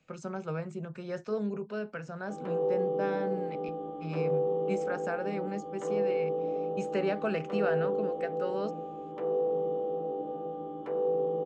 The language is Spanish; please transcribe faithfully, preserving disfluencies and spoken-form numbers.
personas lo ven, sino que ya es todo un grupo de personas lo intentan eh, eh, disfrazar de una especie de histeria colectiva, ¿no? Como que a todos